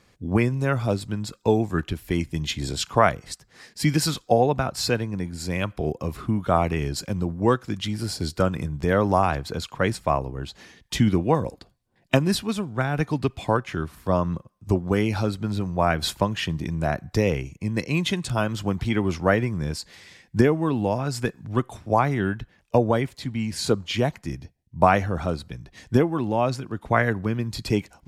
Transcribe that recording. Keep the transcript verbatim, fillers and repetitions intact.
win their husbands over to faith in Jesus Christ. See, this is all about setting an example of who God is and the work that Jesus has done in their lives as Christ followers to the world. And this was a radical departure from the way husbands and wives functioned in that day. In the ancient times when Peter was writing this, there were laws that required a wife to be subjected by her husband. There were laws that required women to take